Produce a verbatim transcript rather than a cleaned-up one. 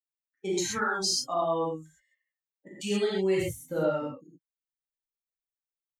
in terms of dealing with the